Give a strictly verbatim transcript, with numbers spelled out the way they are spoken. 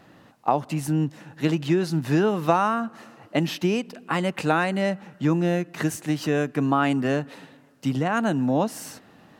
Auch diesem religiösen Wirrwarr entsteht eine kleine, junge christliche Gemeinde, die lernen muss,